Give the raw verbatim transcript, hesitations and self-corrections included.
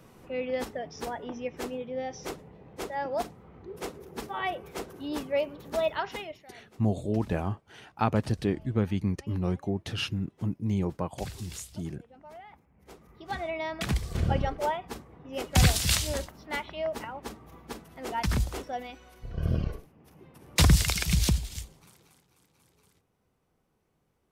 Here, do this, so it's a lot easier for me to do this. So, whoop. Moroder arbeitete überwiegend im neugotischen und neobarocken Stil.